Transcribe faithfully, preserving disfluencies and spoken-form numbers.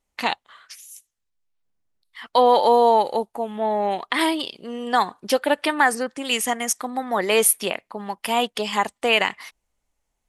Ca- O, o, o como, ay, no, yo creo que más lo utilizan es como molestia, como que, ay, qué jartera.